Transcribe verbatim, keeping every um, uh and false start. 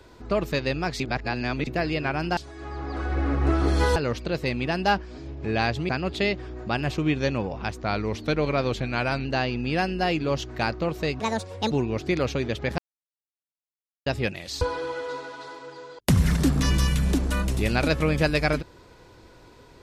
catorce de Maxi Barcanami Italia en Aranda. A los trece de Miranda. Las esta noche van a subir de nuevo hasta los cero grados en Aranda y Miranda y los catorce grados en Burgos. Cielos hoy despejados. Y en la red provincial de carretera